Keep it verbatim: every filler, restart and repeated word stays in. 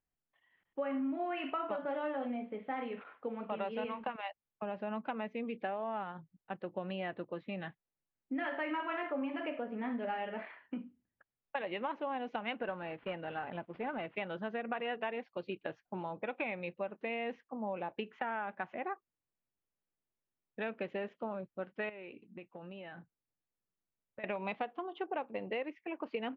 Pues muy poco, solo lo necesario, como Por quien razón diría. nunca me, por razón nunca me has invitado a, a tu comida, a tu cocina. No, soy más buena comiendo que cocinando, la verdad. Bueno, yo más o menos también, pero me defiendo, en la, en la cocina me defiendo, sé hacer varias, varias cositas, como creo que mi fuerte es como la pizza casera, creo que ese es como mi fuerte de, de comida, pero me falta mucho por aprender, es que la cocina